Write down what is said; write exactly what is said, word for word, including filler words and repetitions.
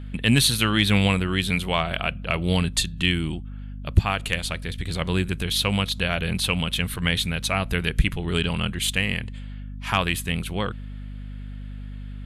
And this is the reason, one of the reasons why I, I wanted to do a podcast like this, because I believe that there's so much data and so much information that's out there that people really don't understand how these things work.